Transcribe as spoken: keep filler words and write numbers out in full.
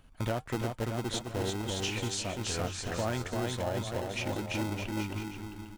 And after the bed was closed, she sat there, trying to resolve what she would do.